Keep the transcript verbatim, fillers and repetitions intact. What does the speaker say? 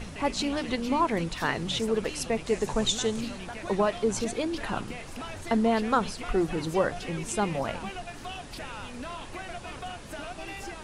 Had she lived in modern times, she would have expected the question, what is his income? A man must prove his worth in some way.